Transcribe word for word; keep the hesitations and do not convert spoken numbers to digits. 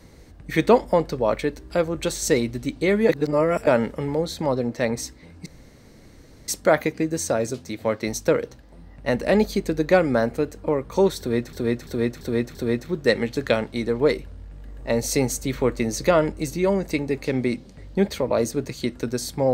If you don't want to watch it, I will just say that the area of the Nora gun on most modern tanks is practically the size of T fourteen's turret, and any hit to the gun mantlet or close to it to it to it to it to it would damage the gun either way. And since T fourteen's gun is the only thing that can be neutralized with a hit to the small